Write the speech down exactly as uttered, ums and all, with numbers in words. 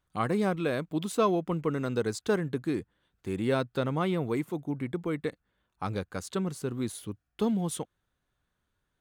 அடையார்ல புதுசா ஓபன் பண்ணுன அந்த ரெஸ்டாரண்டுக்கு தெரியாத்தனமா என் வொய்ஃப கூட்டிட்டு போயிட்டேன், அங்க கஸ்டமர் சர்வீஸ் சுத்த மோசம்.